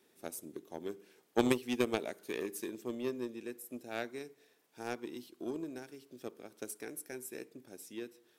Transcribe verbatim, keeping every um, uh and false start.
fassen bekomme, um mich wieder mal aktuell zu informieren, denn die letzten Tage habe ich ohne Nachrichten verbracht, was ganz, ganz selten passiert.